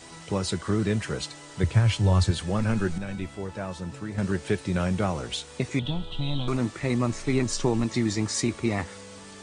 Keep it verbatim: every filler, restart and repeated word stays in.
Plus accrued interest, the cash loss is one hundred ninety-four thousand three hundred fifty-nine dollars. If you don't clear loan and pay monthly installment using C P F,